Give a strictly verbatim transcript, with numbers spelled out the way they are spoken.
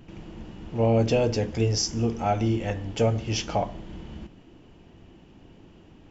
Roger Jenkins Lut Ali and John Hitchcock